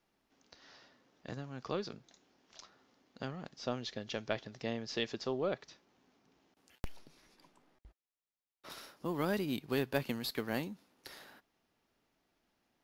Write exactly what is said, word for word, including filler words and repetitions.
And then I'm going to close them. Alright, so I'm just going to jump back into the game and see if it's all worked. Alrighty, we're back in Risk of Rain.